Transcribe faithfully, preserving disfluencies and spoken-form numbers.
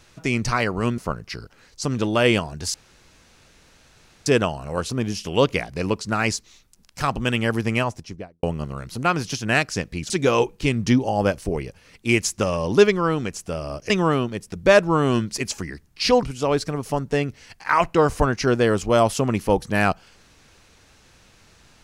the entire room furniture, something to lay on, to sit on, or something just to look at that looks nice, complementing everything else that you've got going on in the room. Sometimes it's just an accent piece. To go can do all that for you. It's the living room, it's the living room, it's the bedrooms, it's for your children, which is always kind of a fun thing. Outdoor furniture there as well. So many folks now